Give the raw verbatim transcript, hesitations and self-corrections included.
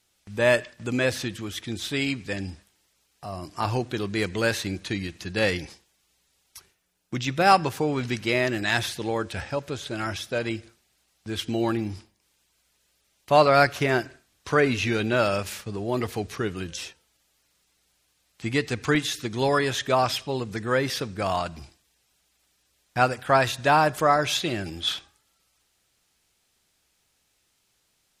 that the message was conceived, and uh, I hope it'll be a blessing to you today. Would you bow before we begin and ask the Lord to help us in our study this morning? Father, I can't praise you enough for the wonderful privilege to get to preach the glorious gospel of the grace of God, how that Christ died for our sins,